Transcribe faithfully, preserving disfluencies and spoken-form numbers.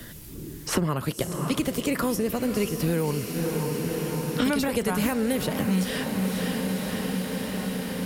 som han har skickat. Vilket jag tycker är konstigt. Jag fattar inte riktigt hur hon... Han kanske skickat det till henne i och för sig. Mm.